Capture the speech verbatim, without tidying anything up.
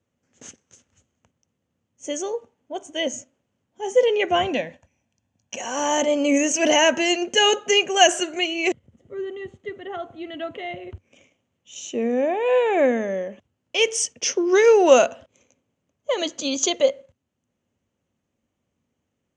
Sizzle? What's this? Why's it in your binder? God, I knew this would happen. Don't think less of me. For the new stupid health unit, okay? Sure. It's true. How much do you ship it?